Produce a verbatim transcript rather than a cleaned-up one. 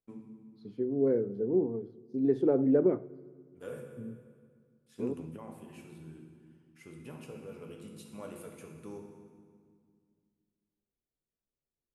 C'est chez vous, ouais, j'avoue, heu, il est seul à vivre là-bas? Bah ouais. Mmh. C'est nous, Mmh. donc bien, on fait les choses, euh, choses bien, tu vois. Là, je leur ai dit, dites-moi les factures d'eau,